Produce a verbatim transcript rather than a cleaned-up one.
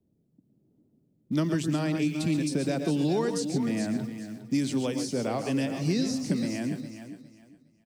Numbers nine eighteen, it said, at the Lord's command, the Israelites set out, and at his command,